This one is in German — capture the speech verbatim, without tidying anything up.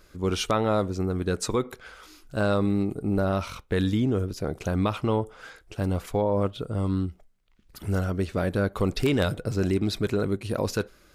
wurde schwanger, wir sind dann wieder zurück ähm, nach Berlin oder beziehungsweise Kleinmachnow, kleiner Vorort. Ähm, und dann habe ich weiter containert, also Lebensmittel wirklich aus der